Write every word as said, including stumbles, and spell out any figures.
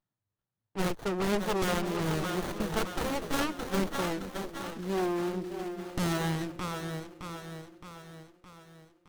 And so where's the line where you speak up for yourself versus you